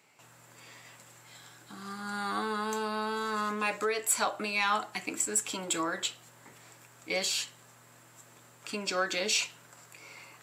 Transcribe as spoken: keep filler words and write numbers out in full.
Um, my Brits help me out. I think this is King George-ish. King George-ish.